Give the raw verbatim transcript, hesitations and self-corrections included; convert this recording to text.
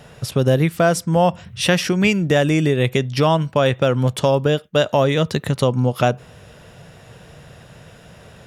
و در این فصل ما ششمین دلیلی را که جان پایپر مطابق به آیات کتاب مقدس